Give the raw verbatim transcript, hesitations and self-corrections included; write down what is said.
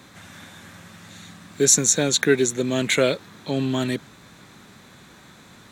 This in Sanskrit is the mantra Om Mani